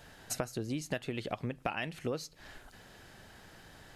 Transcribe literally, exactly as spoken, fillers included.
was du siehst, natürlich auch mit beeinflusst.